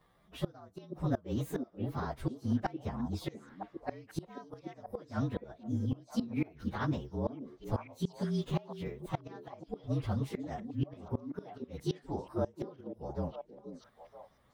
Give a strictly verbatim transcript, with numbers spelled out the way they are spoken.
受到监控的维瑟无法出席颁奖仪式，而其他国家的获奖者已于近日抵达美国。从星期一开始参加在不同城市的与美国各界的接触和交流活动。